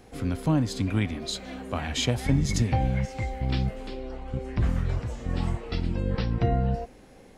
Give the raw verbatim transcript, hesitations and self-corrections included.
from the finest ingredients by our chef and his team.